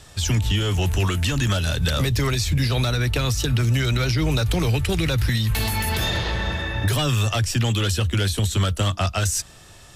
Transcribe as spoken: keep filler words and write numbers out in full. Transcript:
qui œuvre pour le bien des malades. Météo à l'issue du journal avec un ciel devenu nuageux, on attend le retour de la pluie. Grave accident de la circulation ce matin à As.